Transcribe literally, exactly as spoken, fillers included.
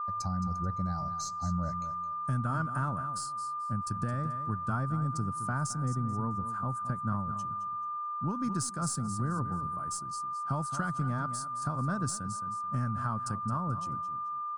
Time with Rick and Alex. I'm Rick. And I'm Alex. And today, we're diving into the fascinating world of health technology. We'll be discussing wearable devices, health tracking apps, telemedicine, and how technology